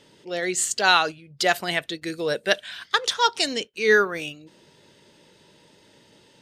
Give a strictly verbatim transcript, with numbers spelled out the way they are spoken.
Larry's style, you definitely have to Google it. But I'm talking the earring.